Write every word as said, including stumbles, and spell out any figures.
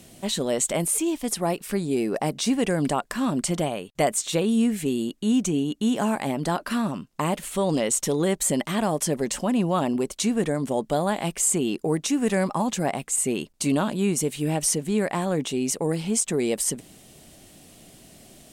specialist and see if it's right for you at Juvederm dot com today. That's J U V E D E R M dot com. Add fullness to lips in adults over twenty-one with Juvederm Volbella X C or Juvederm Ultra X C. Do not use if you have severe allergies or a history of severe